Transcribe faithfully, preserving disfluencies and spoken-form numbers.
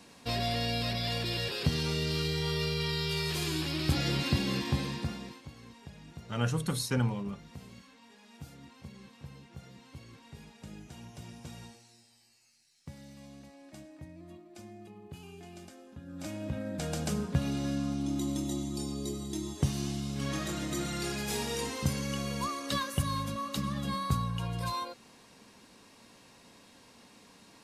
انا شفته في السينما والله.